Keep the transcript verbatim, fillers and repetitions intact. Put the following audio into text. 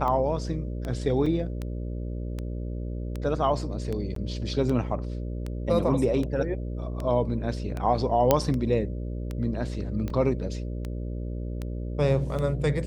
عواصم آسيوية، ثلاث عواصم آسيوية، مش مش لازم الحرف يعني، ثلاث قول لي عواصم أي ثلاث آسيوية. اه من آسيا، عواص- عواصم بلاد من آسيا، من قارة آسيا. طيب أنا أنت جيت